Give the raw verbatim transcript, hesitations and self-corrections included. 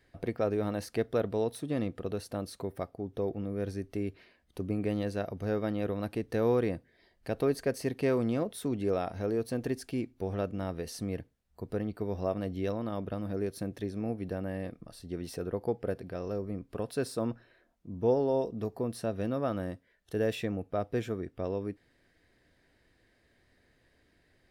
Napríklad Johannes Kepler bol odsúdený protestantskou fakultou univerzity v Tübingene za obhajovanie rovnakej teórie. Katolícka cirkev neodsúdila heliocentrický pohľad na vesmír. Kopernikovo hlavné dielo na obranu heliocentrizmu, vydané asi deväťdesiat rokov pred Galileovým procesom, bolo dokonca venované vtedajšiemu pápežovi Pavlovi